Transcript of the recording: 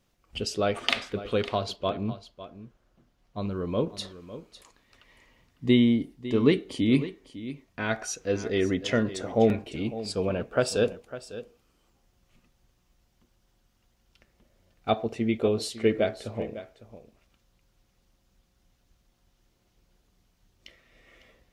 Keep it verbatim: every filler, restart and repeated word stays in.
just like the play pause button on the remote. The delete key acts as a return to home key, so when I press it, Apple T V goes straight back to home.